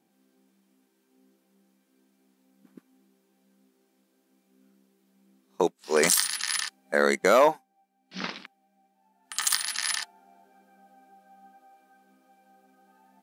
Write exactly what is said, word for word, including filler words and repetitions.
Hopefully. There we go.